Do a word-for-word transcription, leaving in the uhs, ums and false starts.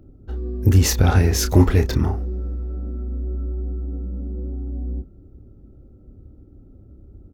disparaissent complètement.